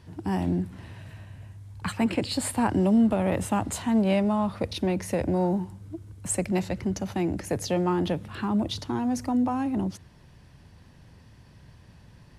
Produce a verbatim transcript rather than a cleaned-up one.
Um, I think it's just that number, it's that ten-year mark which makes it more significant, I think, because it's a reminder of how much time has gone by. You know.